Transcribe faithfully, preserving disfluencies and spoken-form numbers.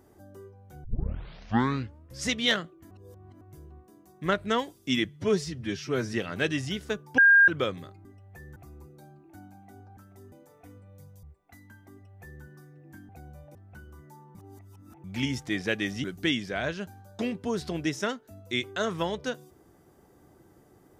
C'est bien. Maintenant, il est possible de choisir un adhésif pour l'album. Glisse tes adhésifs le paysage, compose ton dessin et invente